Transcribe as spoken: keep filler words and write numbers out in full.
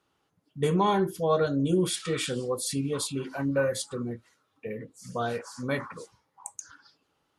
Demand for a new station was seriously underestimated by Metro.